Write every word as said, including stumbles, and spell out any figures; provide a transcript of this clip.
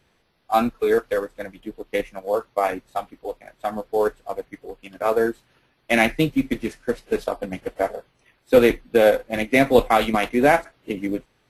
unclear if there was going to be duplication of work by some people looking at some reports, other people looking at others. And I think you could just crisp this up and make it better. So they, the, an example of how you might do that is you would